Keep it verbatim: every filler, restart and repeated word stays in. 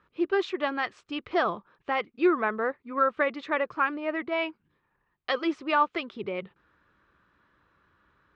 He pushed her down that steep hill that, you remember, you were afraid to try to climb the other day. At least we all think he did.